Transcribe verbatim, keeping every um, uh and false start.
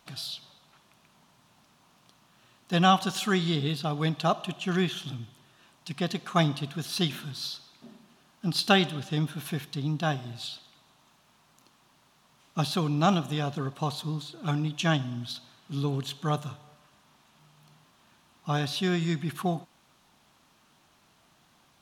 Then after three years I went up to Jerusalem to get acquainted with Cephas and stayed with him for fifteen days. I saw none of the other apostles, only James, the Lord's brother. I assure you before